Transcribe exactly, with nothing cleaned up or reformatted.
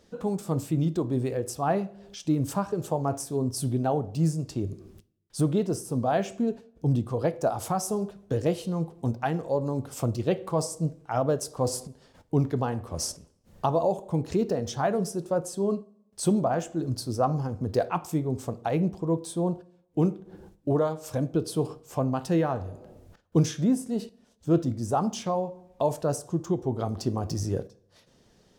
Punkt von Finito B W L zwei stehen Fachinformationen zu genau diesen Themen. So geht es zum Beispiel um die korrekte Erfassung, Berechnung und Einordnung von Direktkosten, Arbeitskosten und Gemeinkosten. Aber auch konkrete Entscheidungssituationen, zum Beispiel im Zusammenhang mit der Abwägung von Eigenproduktion und oder Fremdbezug von Materialien. Und schließlich wird die Gesamtschau auf das Kulturprogramm thematisiert.